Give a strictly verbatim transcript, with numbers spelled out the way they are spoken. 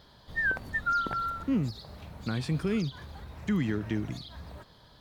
Hmm, nice and clean. Do your duty.